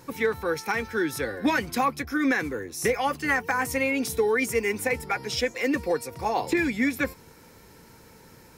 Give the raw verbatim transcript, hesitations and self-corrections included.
If you're a first-time cruiser. one. Talk to crew members. They often have fascinating stories and insights about the ship and the ports of call. two. Use the